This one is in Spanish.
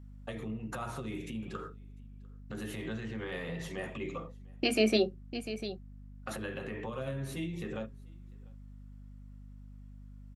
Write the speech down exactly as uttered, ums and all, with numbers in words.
hay como un caso distinto. No sé si, no sé si me, si me explico. Sí, sí, sí, sí, sí, sí. O sea, la, la temporada en sí se trata